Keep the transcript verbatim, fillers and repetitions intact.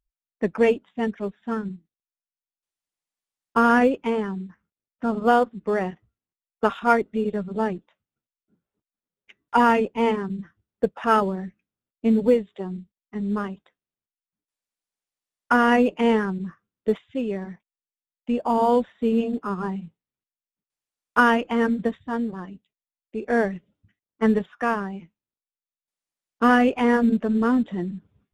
the great central sun. I am the love breath, the heartbeat of light. I am the power in wisdom and might. I am the seer, the all-seeing eye. I am the sunlight, the earth, and the sky. I am the mountain,